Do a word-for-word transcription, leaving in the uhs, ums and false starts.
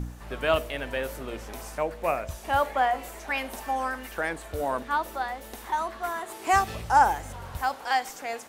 Develop innovative solutions. Help us. Help us. Transform. Transform. Help us. Help us. Help us. Help us transform.